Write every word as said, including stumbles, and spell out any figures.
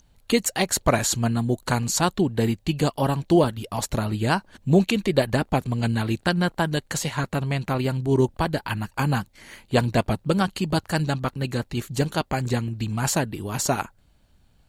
Kids Express menemukan satu dari tiga orang tua di Australia mungkin tidak dapat mengenali tanda-tanda kesehatan mental yang buruk pada anak-anak, yang dapat mengakibatkan dampak negatif jangka panjang di masa dewasa.